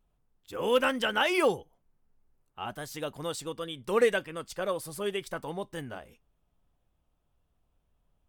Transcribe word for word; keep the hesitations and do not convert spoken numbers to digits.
冗談じゃないよ。あたしがこの仕事にどれだけの力を注いできたと思ってんだい。